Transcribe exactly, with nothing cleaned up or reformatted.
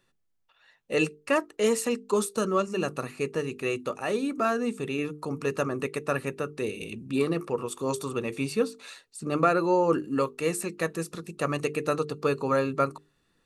El C A T es el costo anual de la tarjeta de crédito. Ahí va a diferir completamente qué tarjeta te viene por los costos, beneficios. Sin embargo, lo que es el C A T es prácticamente qué tanto te puede cobrar el banco.